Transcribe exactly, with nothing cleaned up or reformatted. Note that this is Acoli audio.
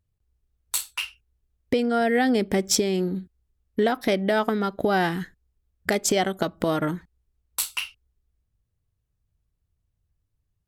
Pingo rangi pa ceng loke doko makwar ka cito ka poto.